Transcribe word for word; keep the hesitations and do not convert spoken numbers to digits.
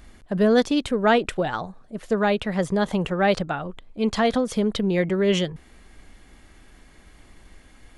Ability to write well, if the writer has nothing to write about, entitles him to mere derision.